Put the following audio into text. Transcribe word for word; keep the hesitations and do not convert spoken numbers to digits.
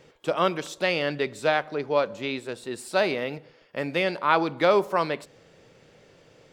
to understand exactly what Jesus is saying. And then I would go from